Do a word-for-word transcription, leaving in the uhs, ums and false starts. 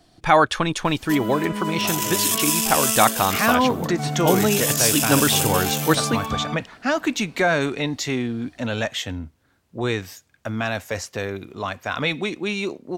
Power twenty twenty-three award information, visit j d power dot com slash awards. Only at Sleep Number stores or That's Sleep. I mean, how could you go into an election with a manifesto like that? I mean, we we